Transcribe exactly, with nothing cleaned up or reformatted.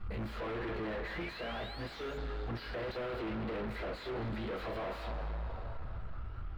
infolge der Kriegsereignisse und später wegen der Inflation wieder verworfen.